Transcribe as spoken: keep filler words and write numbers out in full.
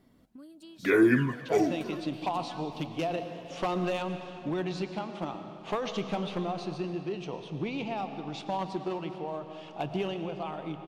Game over. I think it's impossible to get it from them. Where does it come from? First, it comes from us as individuals. We have the responsibility for uh, dealing with our